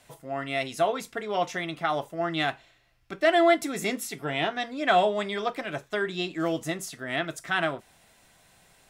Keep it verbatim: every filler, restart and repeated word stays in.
California. He's always pretty well trained in California. But then I went to his Instagram, and, you know, when you're looking at a thirty-eight-year-old's Instagram, it's kind of